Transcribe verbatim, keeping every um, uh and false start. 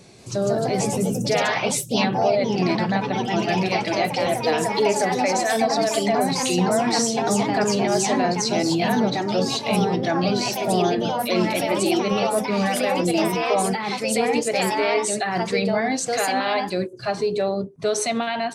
So, es, ya es tiempo de tener una plataforma migratoria que les ofrezca a los latinos dreamers a un camino hacia la ciudadanía. Nosotros encontramos con el, el presidente mismo que una reunión con seis diferentes uh, dreamers cada yo, casi yo dos semanas